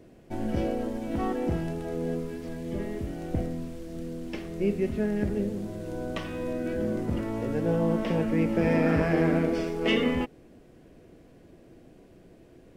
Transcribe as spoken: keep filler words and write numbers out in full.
If you're traveling in the North Country Fair,